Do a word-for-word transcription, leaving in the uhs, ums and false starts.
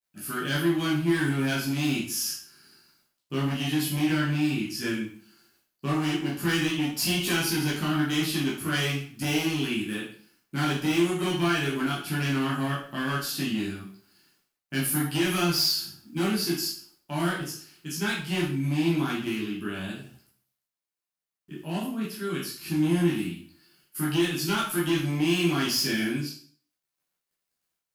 And for everyone here who has needs, Lord, would you just meet our needs? And Lord, we, we pray that you teach us as a congregation to pray daily, that not a day will go by that we're not turning our, heart, our hearts to you. And forgive us. Notice it's our, it's, it's not give me my daily bread. It, all the way through, it's community. Forgive, it's not forgive me my sins.